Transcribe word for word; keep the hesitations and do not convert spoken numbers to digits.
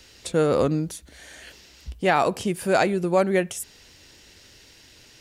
und ja, okay, für Are You The One Reality